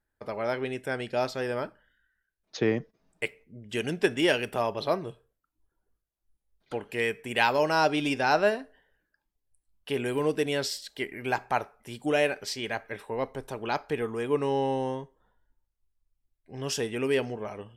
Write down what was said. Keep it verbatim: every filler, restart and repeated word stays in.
¿Te acuerdas que viniste a mi casa y demás? Sí. Yo no entendía qué estaba pasando. Porque tiraba unas habilidades que luego no tenías... que las partículas eran... Sí, era el juego espectacular, pero luego no... No sé, yo lo veía muy raro.